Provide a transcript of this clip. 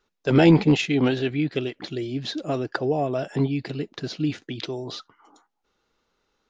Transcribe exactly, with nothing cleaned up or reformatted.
The main consumers of eucalypt leaves are the koala and eucalyptus leaf beetles.